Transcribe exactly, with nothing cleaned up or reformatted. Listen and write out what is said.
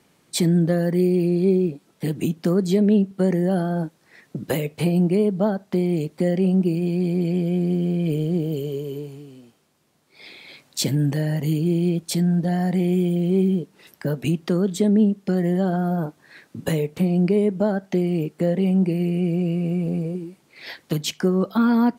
चंदा रे कभी तो जमी पर आ, बैठेंगे बातें करेंगे। चंदा रे चंदा रे कभी तो जमी पर आ, बैठेंगे बातें करेंगे। तुझको आ